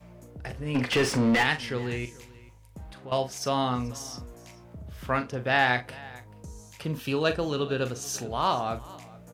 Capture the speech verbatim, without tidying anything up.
I think just naturally, twelve songs, front to back, can feel like a little bit of a slog.